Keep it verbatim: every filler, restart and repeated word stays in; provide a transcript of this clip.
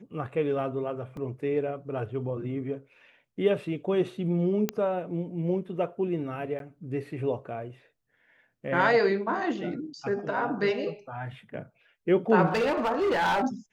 naquele lado lá da fronteira, Brasil-Bolívia. E assim, conheci muita, muito da culinária desses locais. É, ah, eu imagino. Você está bem... Fantástica. Eu Está bem avaliado.